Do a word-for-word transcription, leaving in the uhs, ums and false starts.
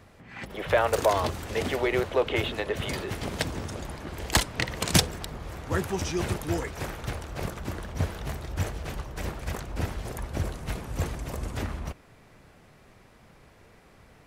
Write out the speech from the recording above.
You found a bomb. Make your way to its location and defuse it. Rifle shield deployed.